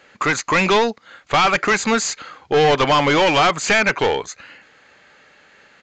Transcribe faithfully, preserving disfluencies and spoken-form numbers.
Kris Kringle, Father Christmas, or the one we all love, Santa Claus?